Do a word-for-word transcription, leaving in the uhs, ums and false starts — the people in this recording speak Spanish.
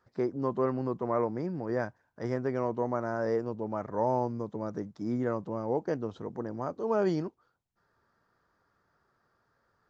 que no todo el mundo toma lo mismo, ya. Hay gente que no toma nada de, no toma ron, no toma tequila, no toma vodka, entonces lo ponemos a tomar vino.